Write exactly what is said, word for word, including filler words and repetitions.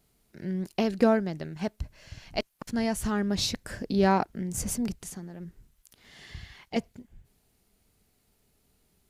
ev görmedim. Hep etrafına ya sarmaşık ya sesim gitti sanırım. Et,